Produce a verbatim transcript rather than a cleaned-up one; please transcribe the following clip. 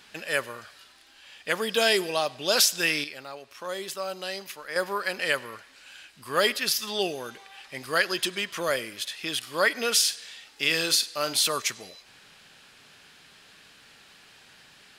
and ever. Every day will I bless thee, and I will praise thy name forever and ever. Great is the Lord, and greatly to be praised. His greatness is unsearchable.